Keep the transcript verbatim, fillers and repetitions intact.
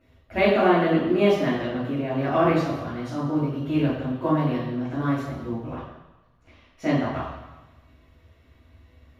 Kreikkalainen miesnäytelmäkirjailija Aristofanes on kuitenkin kirjoittanut komedian nimeltä Naisten tupla. Sen tapa.